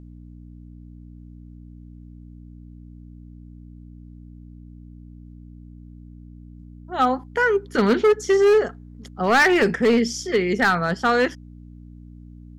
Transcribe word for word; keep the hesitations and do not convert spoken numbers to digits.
哦，但怎么说，其实偶尔也可以试一下嘛，稍微